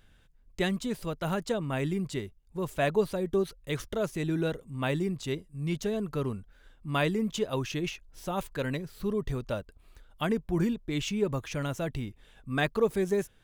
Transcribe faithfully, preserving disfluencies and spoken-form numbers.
त्यांची स्वतःच्या मायलिनचे व फॅगोसाइटोज एक्स्ट्रासेल्युलर मायलिनचे निचयन करून मायलिनचे अवशेष साफ करणे सुरू ठेवतात आणि पुढील पेशीय भक्षणासाठी मॅक्रोफेजेस